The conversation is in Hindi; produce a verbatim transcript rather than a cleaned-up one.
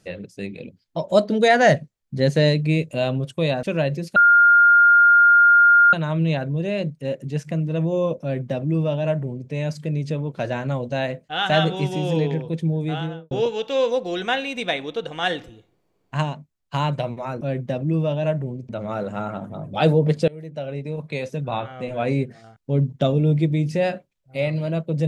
यार सही कह रहे हो। और, और तुमको याद है जैसे कि अ, मुझको याद रहा थी, उसका नाम नहीं याद मुझे, अ, जिसके अंदर वो डब्लू वगैरह ढूंढते हैं, उसके नीचे वो खजाना होता है। हाँ हाँ, शायद वो इसी से रिलेटेड वो कुछ मूवी हाँ थी हाँ, वो। वो वो तो वो गोलमाल नहीं थी भाई, वो तो धमाल थी। हाँ हाँ धमाल, डब्लू वगैरह ढूंढ धमाल, हाँ हाँ हाँ भाई, वो पिक्चर बड़ी तगड़ी थी। वो कैसे हाँ भागते हैं भाई भाई, हाँ। वो डब्लू के पीछे, हाँ एंड में ना कुछ